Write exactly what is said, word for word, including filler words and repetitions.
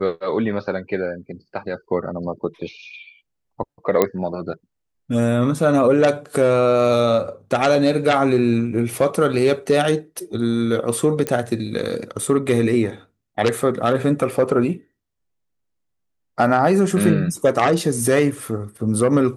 فقول لي مثلا كده يمكن تفتح لي افكار انا ما كنتش بفكر قوي في الموضوع ده. آه، مثلا هقول لك آه، تعالى نرجع لل- للفترة اللي هي بتاعت العصور بتاعت العصور الجاهلية. عارف عارف انت الفترة دي؟ انا عايز اشوف امم الناس كانت عايشة ازاي في, في نظام